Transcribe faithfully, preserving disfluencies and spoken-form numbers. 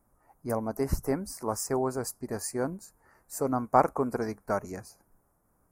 i al mateix temps les seues aspiracions són en part contradictòries.